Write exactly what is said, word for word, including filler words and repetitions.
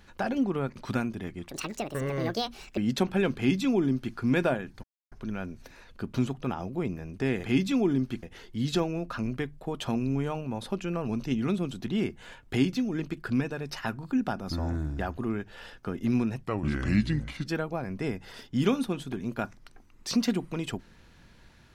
다른 구단들에게 좀 자극제가 됐습니다. 음. 여기에 이천팔 년 베이징 올림픽 금메달 덕분이라는 그 분석도 나오고 있는데 베이징 올림픽 이정우, 강백호, 정우영, 뭐 서준원, 원태인 이런 선수들이 베이징 올림픽 금메달에 자극을 받아서 음. 야구를 그 입문했다고 예. 베이징 퀴즈라고 하는데 이런 선수들, 그러니까 신체 조건이 좋고